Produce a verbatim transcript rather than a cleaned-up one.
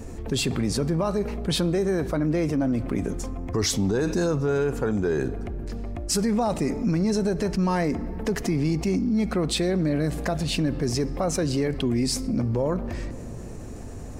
të Shqipërisë. Zoti Bati, përshëndetje dhe faleminderit që na mikpritët. Përshëndetje dhe faleminderit. Zoti Bati, më njëzet e tetë maj të këtij viti, një kroqer me rreth katërqind e pesëdhjetë pasagjerë turistë në bord